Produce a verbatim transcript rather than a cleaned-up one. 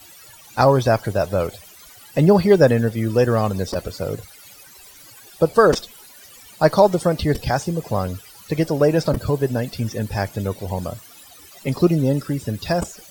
hours after that vote, and you'll hear that interview later on in this episode. But first, I called the Frontier's Cassie McClung to get the latest on COVID nineteen's impact in Oklahoma, including the increase in tests